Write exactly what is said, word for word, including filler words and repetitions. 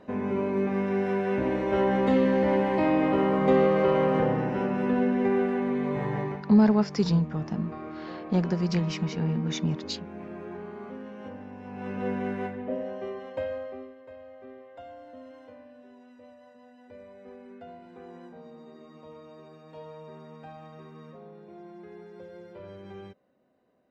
Umarła w tydzień potem, jak dowiedzieliśmy się o jego śmierci.